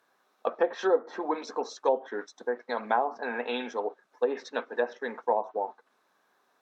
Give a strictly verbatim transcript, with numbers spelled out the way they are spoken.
A picture of two whimsical sculptures depicting a mouse and an angel placed in a pedestrian crosswalk.